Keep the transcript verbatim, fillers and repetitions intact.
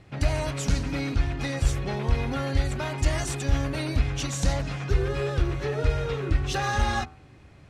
Dance with me, this woman is my destiny. She said, ooh, ooh, shut up.